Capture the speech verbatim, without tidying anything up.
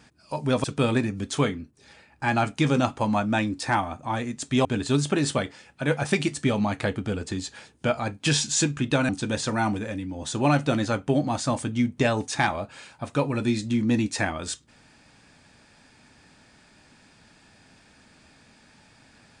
with obviously Berlin in between. And I've given up on my main tower. I, it's beyond ability. Let's put it this way. I, don't, I think it's beyond my capabilities, but I just simply don't have to mess around with it anymore. So what I've done is I've bought myself a new Dell tower. I've got one of these new mini towers.